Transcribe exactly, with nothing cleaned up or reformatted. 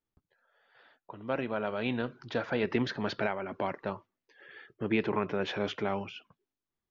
Quan va arribar la veïna, ja feia temps que m'esperava a la porta. M'havia tornat a deixar les claus.